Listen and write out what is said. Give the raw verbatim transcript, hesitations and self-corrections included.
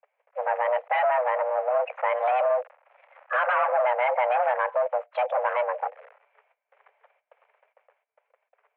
Über seine Filme, seine Musik, sein Leben, aber auch in der Welt der Ninja-Ratten ist Jackie beheimatet.